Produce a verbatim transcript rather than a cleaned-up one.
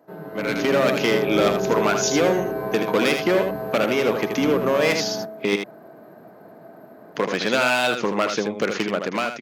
Me refiero a que la formación del colegio, para mí el objetivo no es eh, profesional, formarse en un perfil matemático.